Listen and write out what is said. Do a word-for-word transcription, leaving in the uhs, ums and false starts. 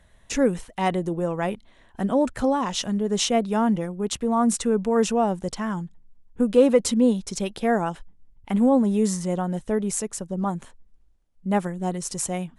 "Truth," added the wheelwright, "an old calash under the shed yonder, which belongs to a bourgeois of the town, who gave it to me to take care of, and who only uses it on the thirty-sixth of the month. Never, that is to say,